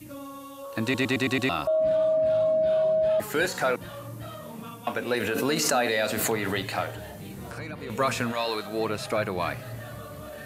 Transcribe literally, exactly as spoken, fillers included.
And do do do do do do. First coat, but leave it at least eight hours before you recoat. Clean up your brush and roller with water straight away.